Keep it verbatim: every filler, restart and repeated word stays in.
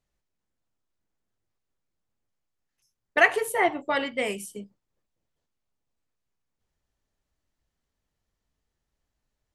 Pra que serve o polidense?